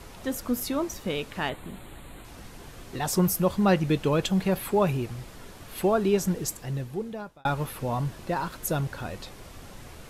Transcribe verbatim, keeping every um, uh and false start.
Diskussionsfähigkeiten. Lass uns nochmal die Bedeutung hervorheben. Vorlesen ist eine wunderbare Form der Achtsamkeit.